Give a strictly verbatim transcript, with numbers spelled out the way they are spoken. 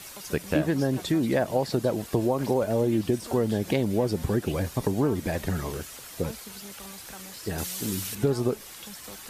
Even then, too, yeah, also that the one goal L A U did score in that game was a breakaway off a really bad turnover. But, yeah, I mean, those are the...